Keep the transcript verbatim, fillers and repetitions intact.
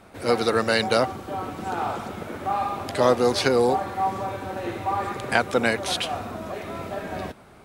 over the remainder. Carville's Hill at the next.